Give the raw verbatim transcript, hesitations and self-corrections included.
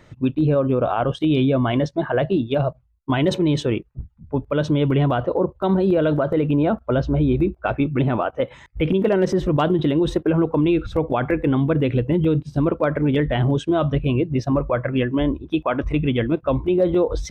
Equity है और जो आर ओ सी है यह माइनस में, हालांकि यह माइनस में नहीं, सॉरी प्लस में, ये बढ़िया बात है, और कम है ये अलग बात है, लेकिन यह प्लस में है ये भी काफ़ी बढ़िया बात है। टेक्निकल एनालिसिस पर बाद में चलेंगे, उससे पहले हम लोग कंपनी के क्वार्टर के नंबर देख लेते हैं। जो दिसंबर क्वार्टर रिजल्ट आए हैं उसमें आप देखेंगे दिसंबर क्वार्टर रिजल्ट में कि क्वार्टर थ्री के रिजल्ट में कंपनी का जो